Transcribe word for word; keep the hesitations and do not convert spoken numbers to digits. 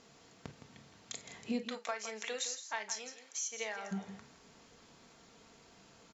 ютуб один плюс один сериал